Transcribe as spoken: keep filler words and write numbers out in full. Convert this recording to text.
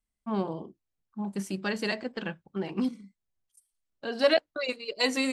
Como, como que sí, pareciera que te responden. Yo en su idi- en su